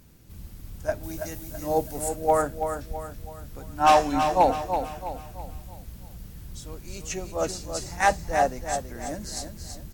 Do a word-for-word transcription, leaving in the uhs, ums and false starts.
that we didn't know before, but now we know. So each of us has had that experience.